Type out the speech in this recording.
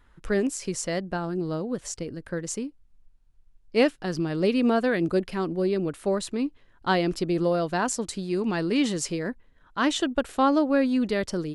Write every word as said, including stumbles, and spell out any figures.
Prince, he said, bowing low with stately courtesy, if, as my lady mother and good Count William would force me, I am to be loyal vassal to you, my lieges here, I should but follow where you dare to lead.